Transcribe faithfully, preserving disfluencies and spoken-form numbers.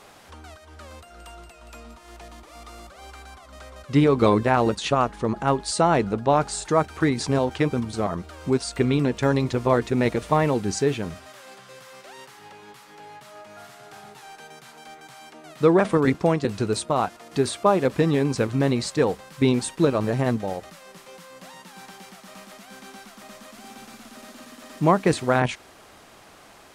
Diogo Dalot's shot from outside the box struck Presnel Kimpembe's arm, with Scamina turning to V A R to make a final decision. The referee pointed to the spot, despite opinions of many still being split on the handball. Marcus Rashford